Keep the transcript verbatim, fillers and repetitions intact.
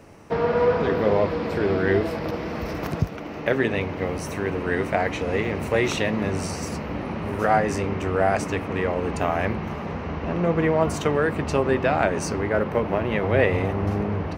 They go up through the roof. Everything goes through the roof, actually. Inflation is rising drastically all the time. And nobody wants to work until they die, so we gotta put money away. And